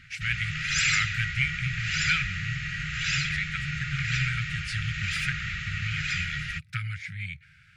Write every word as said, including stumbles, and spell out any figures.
שוודים,